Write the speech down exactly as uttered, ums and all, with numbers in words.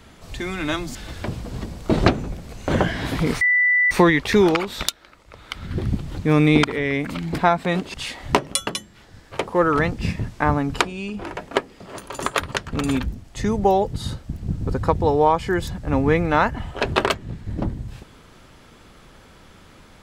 Tuning them. For your tools, you'll need a half inch, quarter inch Allen key. You'll need two bolts with a couple of washers and a wing nut.